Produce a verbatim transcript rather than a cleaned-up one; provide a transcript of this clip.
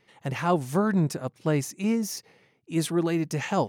and how verdant a place is, is related to health.